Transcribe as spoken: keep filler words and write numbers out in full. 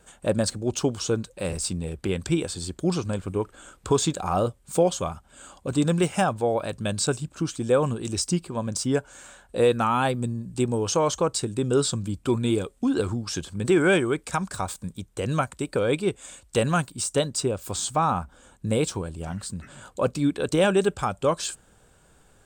at man skal bruge to procent af sin B N P, altså sit bruttonationalprodukt, på sit eget forsvar. Og det er nemlig her, hvor at man så lige pludselig laver noget elastik, hvor man siger, øh, nej, men det må jo så også godt tælle det med, som vi donerer ud af huset. Men det øger jo ikke kampkraften i Danmark. Det gør ikke Danmark i stand til at forsvare NATO-alliancen. Og det, og det er jo lidt et paradoks.